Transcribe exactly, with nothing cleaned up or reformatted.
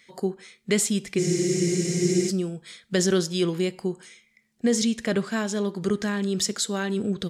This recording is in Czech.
desítky dňů bez rozdílu věku, nezřídka docházelo k brutálním sexuálním útokům.